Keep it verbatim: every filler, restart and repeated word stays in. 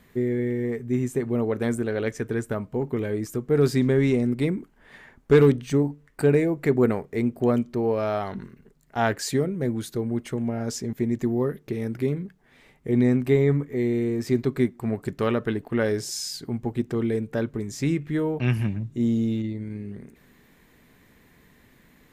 Eh, dijiste, bueno, Guardianes de la Galaxia tres tampoco la he visto, pero sí me vi Endgame. Pero yo creo que, bueno, en cuanto a, a acción, me gustó mucho más Infinity War que Endgame. En Endgame eh, siento que como que toda la película es un poquito lenta al principio Ujú. y,